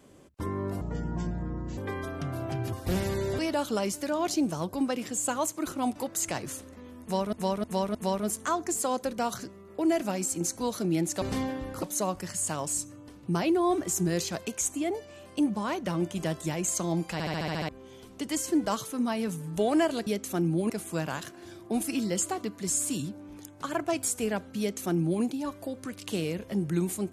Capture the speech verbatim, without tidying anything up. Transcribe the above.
Goeiedag luisteraars en welkom by die geselsprogram Kopskuif, waar, waar, waar, waar ons elke Saterdag onderwys en skoolgemeenskap op sake gesels. My naam is Mirsha Eksteen en baie dankie dat jy saam kyk. Dit is vandag vir my 'n wonderlikheid van Monke voorreg om vir Elista Du Plessis, arbeidsterapeut van Mondia Corporate Care in Bloemfontein,